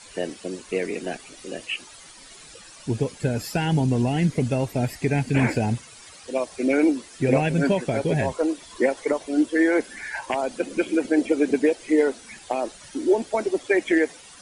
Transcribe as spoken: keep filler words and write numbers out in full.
then from the theory of natural selection. We've got uh, Sam on the line from Belfast. Good afternoon, Sam. Good afternoon. You're good live in Talkback. Go ahead. Hawkins. Yes, good afternoon to you. Uh, just, just listening to the debate here. Uh, one point I would say to you,